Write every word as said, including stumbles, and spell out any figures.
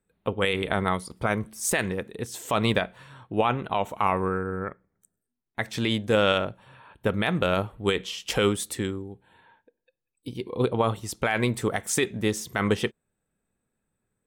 away and I was planning to send it. It's funny that one of our, actually the the member which chose to, he, well, he's planning to exit this membership